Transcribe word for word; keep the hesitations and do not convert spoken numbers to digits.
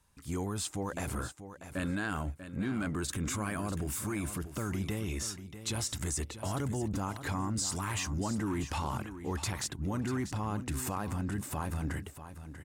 Yours forever. Yours forever. And now, and new now, members can try Audible free for thirty days. Just visit audible.com slash WonderyPod or text WonderyPod to five hundred five hundred.